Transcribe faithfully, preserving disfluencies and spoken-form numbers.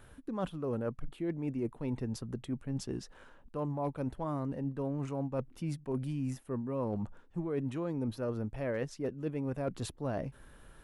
de Matalona procured me the acquaintance of the two princes, Don Marc-Antoine and Don Jean-Baptiste Borghese from Rome, who were enjoying themselves in Paris, yet living without display.